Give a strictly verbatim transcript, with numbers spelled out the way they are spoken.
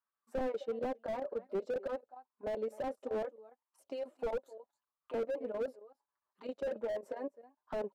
सहशिल्लक उद्योजक Melissa Stuart, Steve Forbes, Kevin रोज, Richard Branson हांची